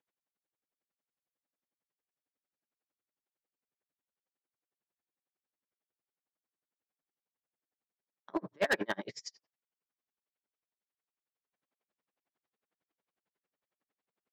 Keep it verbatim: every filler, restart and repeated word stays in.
Oh, very nice.